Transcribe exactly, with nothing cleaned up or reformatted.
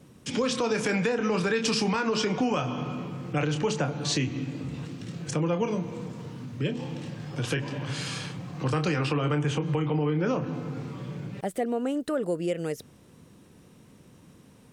¿Dispuesto a defender los derechos humanos en Cuba? La respuesta, sí. ¿Estamos de acuerdo? Bien, perfecto. Por tanto, ya no solamente voy como vendedor. Hasta el momento, el gobierno es